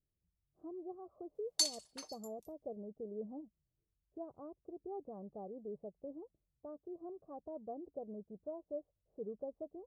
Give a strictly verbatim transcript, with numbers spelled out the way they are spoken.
हम यहाँ खुशी से आपकी सहायता करने के लिए हैं। क्या आप कृपया जानकारी दे सकते हैं ताकि हम खाता बंद करने की प्रोसेस शुरू कर सकें?